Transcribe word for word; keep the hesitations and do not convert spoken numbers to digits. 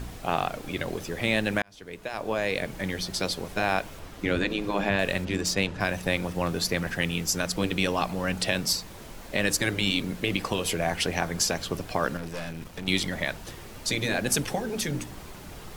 uh, you know, with your hand and masturbate that way, and, and you're successful with that, you know, then you can go ahead and do the same kind of thing with one of those stamina trainings, and that's going to be a lot more intense, and it's going to be maybe closer to actually having sex with a partner than, than using your hand. So you do that. And it's important to